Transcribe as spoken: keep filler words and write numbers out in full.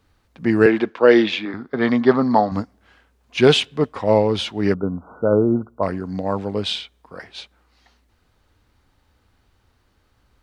to be ready to praise you at any given moment, just because we have been saved by your marvelous grace.